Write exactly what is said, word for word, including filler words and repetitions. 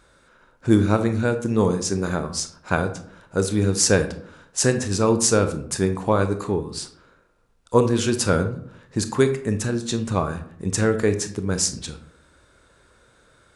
who, having heard the noise in the house, had, as we have said, sent his old servant to inquire the cause. On his return, his quick, intelligent eye interrogated the messenger.